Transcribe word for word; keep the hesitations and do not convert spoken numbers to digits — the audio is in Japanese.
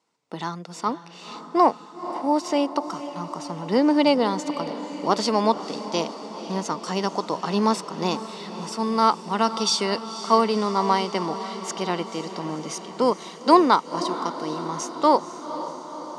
ブランドさんの香水とか、なんかそのルームフレグランスとかで私も持っていて、皆さん嗅いだことありますかね。まあ、そんなマラケシュ、香りの名前でも付けられていると思うんですけど、どんな場所かと言いますと、